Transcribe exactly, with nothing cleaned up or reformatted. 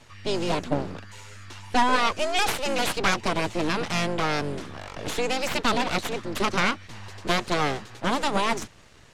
P V at home. तो English English की बात कर रहे थे हम एंड श्रीदेवी से पहले एक्चुअली पूछा था that uh, one of the words